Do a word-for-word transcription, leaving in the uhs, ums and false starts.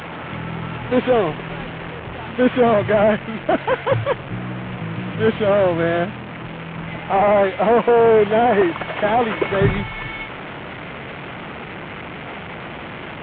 Fish on. Fish on, guys. Fish on, man. Alright, oh, nice. Cali, baby.